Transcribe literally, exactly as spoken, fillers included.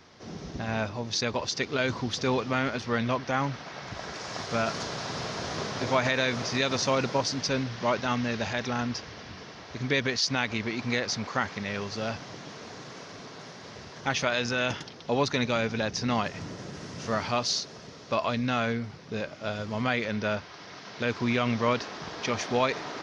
Uh, obviously I've got to stick local still at the moment as we're in lockdown, but if I head over to the other side of Bossington, right down near the headland, it can be a bit snaggy, but you can get some cracking eels there. Actually, there's a, I was going to go over there tonight for a huss, but I know that uh, my mate and uh, local young rod, Josh White,